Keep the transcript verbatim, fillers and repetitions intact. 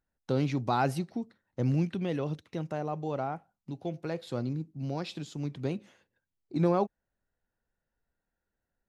Tanjo básico é muito melhor do que tentar elaborar no complexo. O anime mostra isso muito bem. E não é o